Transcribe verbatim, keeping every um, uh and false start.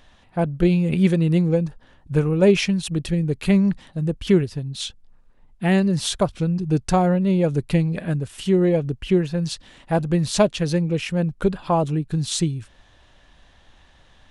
had been, even in England, the relations between the king and the Puritans. And in Scotland, the tyranny of the king and the fury of the Puritans had been such as Englishmen could hardly conceive.